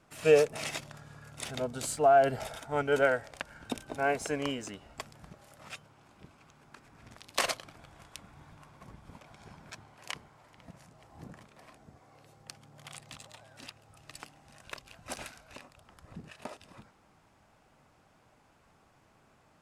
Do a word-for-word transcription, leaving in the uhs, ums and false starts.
fit. It'll just slide under there nice and easy.